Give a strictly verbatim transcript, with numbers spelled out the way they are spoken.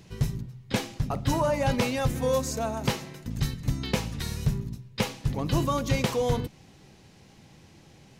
A tua e a minha força, quando vão de encontro